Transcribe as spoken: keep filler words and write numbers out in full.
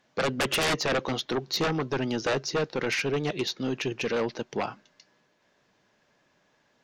Передбачається реконструкція, модернізація та розширення існуючих джерел тепла.